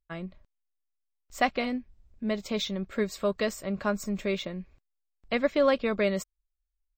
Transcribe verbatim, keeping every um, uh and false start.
mind. Second, meditation improves focus and concentration. Ever feel like your brain is